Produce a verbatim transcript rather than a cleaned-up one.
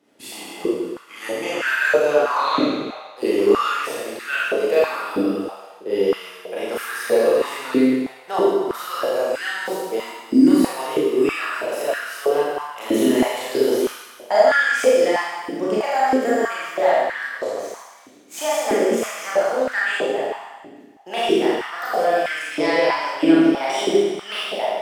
Médica,